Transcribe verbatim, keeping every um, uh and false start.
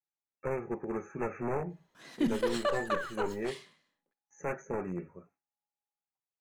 œuvre pour le soulagement et la délivrance des prisonniers, cinq cents livres.